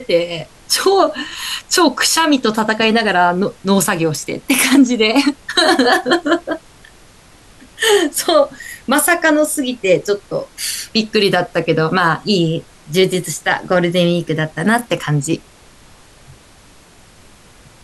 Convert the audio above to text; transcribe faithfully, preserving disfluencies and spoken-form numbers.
て、超、超くしゃみと戦いながらの農作業してって感じで。そう、まさかのすぎてちょっとびっくりだったけど、まあいい充実したゴールデンウィークだったなって感じ。